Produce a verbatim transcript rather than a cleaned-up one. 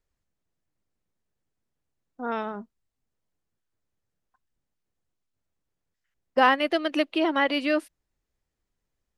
हाँ, गाने तो मतलब कि हमारी जो